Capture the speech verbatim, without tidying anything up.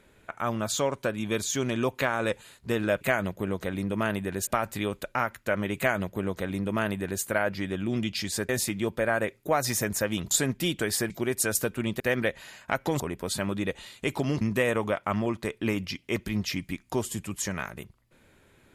a una sorta di versione locale del americano, quello che all'indomani delle Patriot Act americano, quello che all'indomani delle stragi dell'undici settembre di operare quasi senza vincolo. Sentito e sicurezza statunitense a consoli, possiamo dire, e comunque in deroga a molte leggi e principi costituzionali.